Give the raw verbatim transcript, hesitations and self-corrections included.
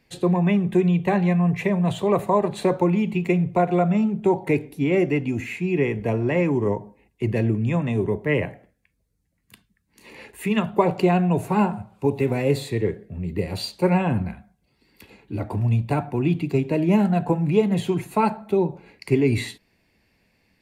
In questo momento in Italia non c'è una sola forza politica in Parlamento che chiede di uscire dall'euro e dall'Unione Europea. Fino a qualche anno fa poteva essere un'idea strana. La comunità politica italiana conviene sul fatto che le